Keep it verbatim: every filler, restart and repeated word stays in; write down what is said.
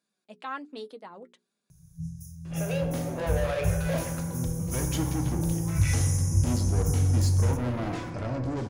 I can't make it out. Večiti drugi. Izbor iz programa Radio